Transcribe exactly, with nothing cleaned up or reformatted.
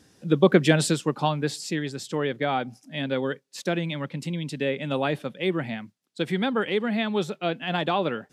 The book of Genesis, we're calling this series The Story of God, and uh, we're studying and we're continuing today in the life of Abraham. So if you remember, Abraham was a, an idolater.